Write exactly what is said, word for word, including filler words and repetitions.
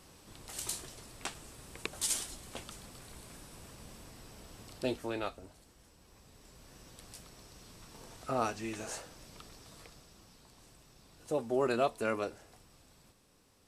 Thankfully, nothing. Ah, oh, Jesus. It's all boarded up there, but